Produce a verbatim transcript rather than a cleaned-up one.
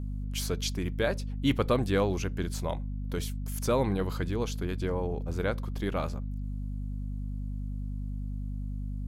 часа четыре-пять, и потом делал уже перед сном. То есть в целом мне выходило, что я делал зарядку три раза.